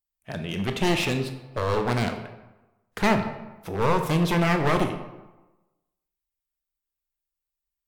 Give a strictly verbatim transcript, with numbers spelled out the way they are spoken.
And the invitations all went out. Come, for all things are now ready.